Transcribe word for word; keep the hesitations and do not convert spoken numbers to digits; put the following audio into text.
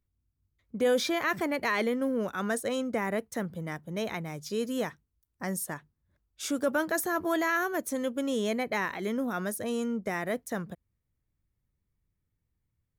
Da yaushe aka naɗa Ali Nuhu a matsayin daraktan fina-finai a Najeriya? Amsa: Shugaban ƙasa Bola Ahmed Tinubu ne ya naɗa Ali Nuhu a matsayin daraktan fina-finai.